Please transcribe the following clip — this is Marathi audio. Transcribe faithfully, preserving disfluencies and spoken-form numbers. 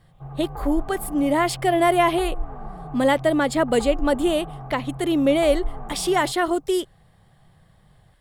हे खूपच निराश करणारे आहे. मला तर माझ्या बजेटमध्ये काहीतरी मिळेल अशी आशा होती.